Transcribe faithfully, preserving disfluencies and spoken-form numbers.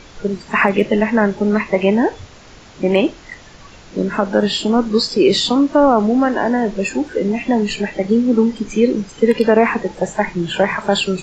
الحاجات اللي احنا هنكون محتاجينها هناك ونحضر الشنط. بصي الشنطة عموما انا بشوف ان احنا مش محتاجين هدوم كتير، انت كده كده رايحة تتفسحي مش رايحة فاشن